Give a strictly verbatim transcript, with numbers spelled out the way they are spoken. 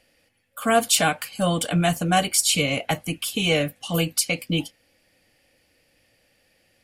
Kravchuk held a mathematics chair at the Kiev Polytechnic.